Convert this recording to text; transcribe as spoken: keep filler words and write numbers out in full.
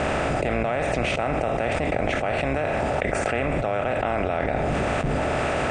dem neuesten Stand der Technik entsprechende, extrem teure Anlage.